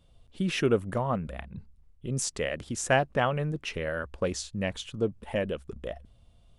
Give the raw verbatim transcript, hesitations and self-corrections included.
He should have gone then. Instead, he sat down in the chair placed next to the head of the bed.